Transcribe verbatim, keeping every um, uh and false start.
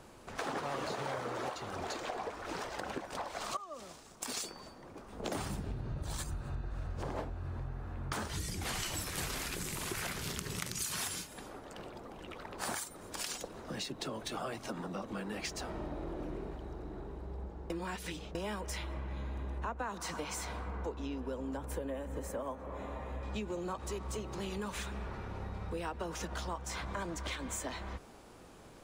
I should talk to Hytham about my next time. Mwafi, me out. I bow to this, but you will not unearth us all. You will not dig deeply enough. We are both a clot and cancer.